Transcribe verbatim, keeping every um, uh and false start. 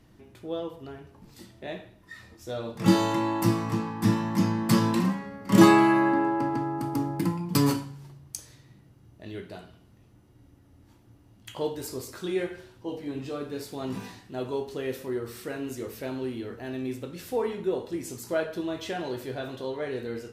twelve, nine. Okay? So and you're done. Hope this was clear. Hope you enjoyed this one. Now go play it for your friends, your family, your enemies. But before you go, please subscribe to my channel if you haven't already. There's a